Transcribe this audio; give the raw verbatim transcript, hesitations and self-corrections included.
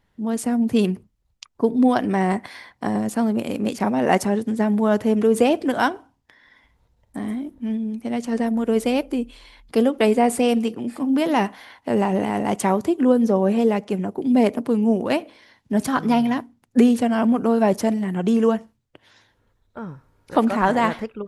Mua xong thì cũng muộn mà, à, xong rồi mẹ mẹ cháu bảo là cháu ra mua thêm đôi dép nữa. Đấy, ừ, thế là cháu ra mua đôi dép thì cái lúc đấy ra xem thì cũng không biết là là là là cháu thích luôn rồi hay là kiểu nó cũng mệt nó buồn ngủ ấy, nó chọn nhanh lắm, đi cho nó một đôi vài chân là nó đi luôn, Ờ, lại không có tháo thể là ra. thích luôn.